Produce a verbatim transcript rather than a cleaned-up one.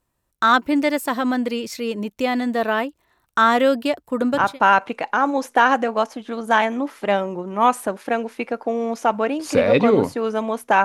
ആഭ്യന്തര സഹമന്ത്രി ശ്രീ നിത്യാനന്ദ റായ്, ആരോഗ്യ A കുടുംബക്ഷേ páprica, a mostarda eu gosto de usar no frango. Nossa, o frango fica com um sabor incrível quando Sério? se usa mostarda.